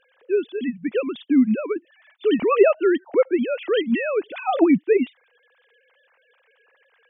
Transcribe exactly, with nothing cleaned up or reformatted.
Just said he's become a student of it, so he's really out there equipping us right now as to how we face